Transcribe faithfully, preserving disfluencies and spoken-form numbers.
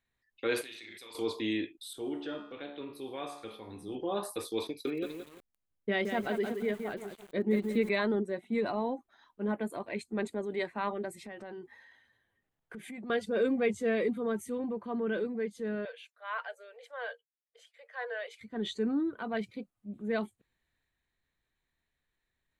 Ich weiß nicht, da gibt es auch sowas wie Soldier-Brett und sowas. Ich glaube, auch an sowas, dass sowas funktioniert. Ja, ich habe also ich habe die Erfahrung, also ich meditiere gerne und sehr viel auch und habe das auch echt manchmal so die Erfahrung, dass ich halt dann gefühlt manchmal irgendwelche Informationen bekomme oder irgendwelche Sprache, also nicht mal, ich kriege keine, ich krieg keine Stimmen, aber ich kriege sehr oft